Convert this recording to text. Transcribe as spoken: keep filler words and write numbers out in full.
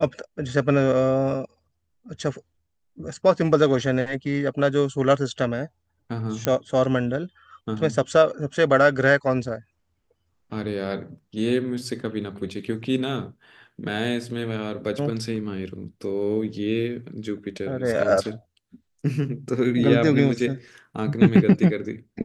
अब त- जैसे अपन अ, अच्छा, बस बहुत सिंपल सा क्वेश्चन है कि अपना जो सोलर सिस्टम है, हाँ हाँ सौ- सौर मंडल, हाँ उसमें हाँ। सबसे सबसे बड़ा ग्रह कौन सा है? अरे यार, ये मुझसे कभी ना पूछे, क्योंकि ना मैं इसमें यार हम्म, बचपन से ही माहिर हूँ, तो ये जुपिटर अरे इसका यार, आंसर। तो ये गलती आपने होगी मुझे मुझसे। आंकने में गलती कर दी।